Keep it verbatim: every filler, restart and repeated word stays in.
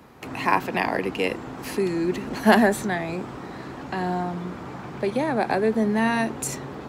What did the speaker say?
half an hour to get food last night. Um, but yeah, but other than that,